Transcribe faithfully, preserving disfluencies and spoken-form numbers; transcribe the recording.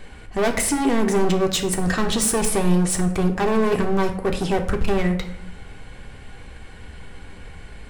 Alexei Alexandrovich was unconsciously saying something utterly unlike what he had prepared.